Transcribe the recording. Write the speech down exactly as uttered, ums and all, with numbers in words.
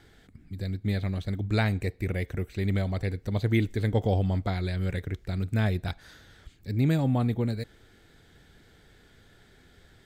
miten nyt minä sanoisin, niin kuin blankettirekryksi, eli nimenomaan, että heitetään se viltti sen koko homman päälle ja myö rekryttää nyt näitä. Että nimenomaan niin kuin, että